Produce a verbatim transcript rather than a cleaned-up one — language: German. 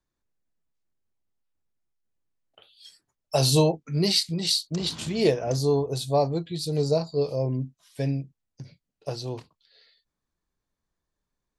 Also nicht, nicht, nicht viel. Also es war wirklich so eine Sache, ähm, wenn, also